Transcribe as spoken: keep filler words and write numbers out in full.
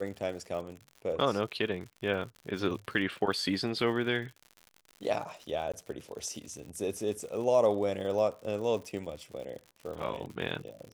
springtime is coming. But oh, no kidding. Yeah. Is it pretty four seasons over there? Yeah, yeah, it's pretty four seasons. It's it's a lot of winter, a lot a little too much winter for mine. Oh man. Yeah.